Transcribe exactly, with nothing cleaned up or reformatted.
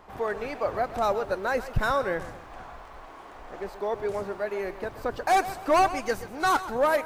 For a knee, but Reptile with a nice counter. I guess Scorpion wasn't ready to get such a... And Scorpion gets knocked right